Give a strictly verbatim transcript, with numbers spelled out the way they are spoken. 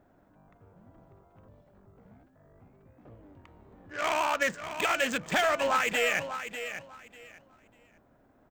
Oh, this gun is a terrible idea!